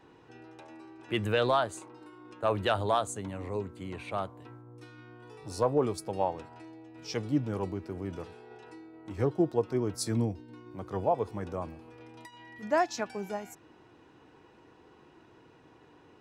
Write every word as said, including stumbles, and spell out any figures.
Підвелась та вдягла синьо-жовті шати. За волю вставали, щоб гідний робити вибір. І гірку платили ціну на кривавих майданах. Вдача козацька.